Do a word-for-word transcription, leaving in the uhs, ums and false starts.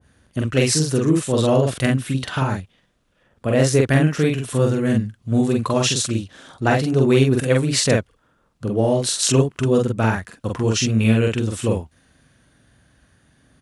In places the roof was all of ten feet high. But as they penetrated further in, moving cautiously, lighting the way with every step, the walls sloped toward the back, approaching nearer to the floor.